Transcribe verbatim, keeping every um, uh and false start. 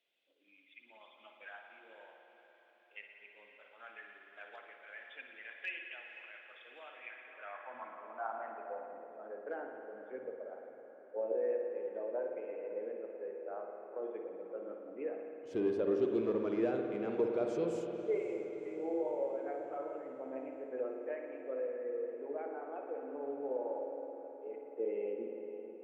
hicimos un operativo este, con personal de la Guardia de Prevención y de la Fecha, un refuerzo de guardia, se trabajó mancomunadamente con personal de tránsito, ¿no es cierto?, para poder eh, lograr que el evento se desarrolle con total normalidad. ¿Se desarrolló con normalidad en ambos casos? Sí, sí hubo en algunos inconvenientes, pero técnico del lugar nada más, pero no hubo este,